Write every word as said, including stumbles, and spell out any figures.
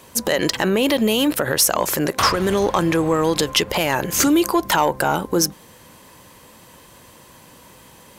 husband and made a name for herself in the criminal underworld of Japan. Fumiko Taoka was